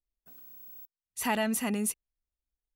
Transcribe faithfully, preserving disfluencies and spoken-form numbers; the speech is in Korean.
사람 사는